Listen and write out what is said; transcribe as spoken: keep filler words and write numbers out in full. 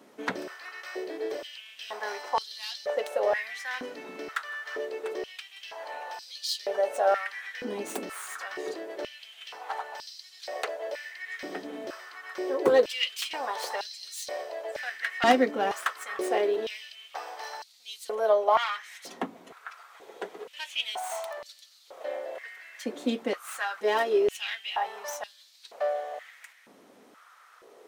Remember we pulled it out, clip the wires off. Make sure that's all nice and stuffed. Don't want to do it too much though, because the fiberglass that's inside of here needs a little loft, puffiness, to keep its uh, values, our values. So